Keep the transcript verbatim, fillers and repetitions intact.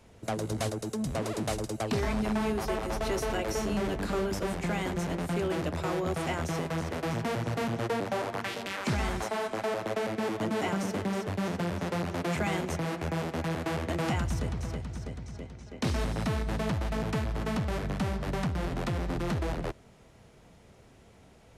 Hearing the music is just like seeing the colors of trance and feeling the power of acid. Trance and acid. Trance and acid.